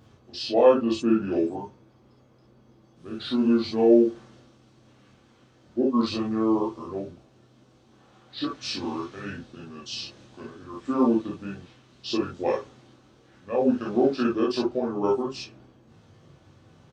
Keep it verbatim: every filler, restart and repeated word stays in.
We'll slide this baby over. Make sure there's no boogers in there or no chips or anything that's going to interfere with it being sitting flat. Now we can rotate, that's our point of reference.